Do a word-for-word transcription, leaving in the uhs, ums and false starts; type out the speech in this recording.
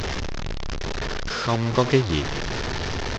Không có cái gì.